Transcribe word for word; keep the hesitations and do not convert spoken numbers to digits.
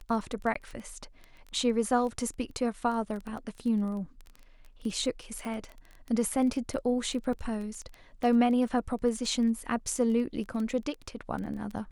After breakfast, she resolved to speak to her father about the funeral. He shook his head and assented to all she proposed, though many of her propositions absolutely contradicted one another.